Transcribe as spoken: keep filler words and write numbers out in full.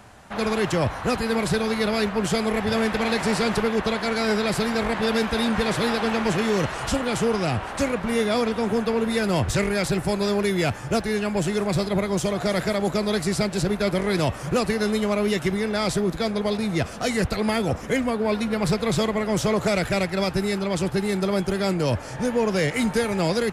Derecho, la tiene Marcelo Díaz, va impulsando rápidamente para Alexis Sánchez. Me gusta la carga desde la salida, rápidamente limpia la salida con Jambo Seyur. Sobre la zurda, se repliega ahora el conjunto boliviano. Se rehace el fondo de Bolivia. La tiene Jambo Seyur más atrás para Gonzalo Jara. Jara buscando a Alexis Sánchez, evita el terreno. La tiene el Niño Maravilla, que bien la hace buscando al Valdivia. Ahí está el mago, el mago Valdivia más atrás ahora para Gonzalo Jara. Jara que la va teniendo, la va sosteniendo, la va entregando. De borde interno, derecho.